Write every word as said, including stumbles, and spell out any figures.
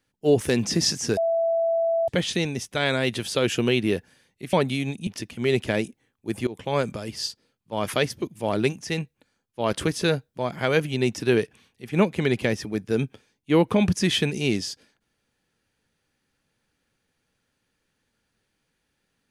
authenticity, especially in this day and age of social media. If you find you need to communicate with your client base via Facebook, via LinkedIn, via Twitter, via however you need to do it, if you're not communicating with them, your competition is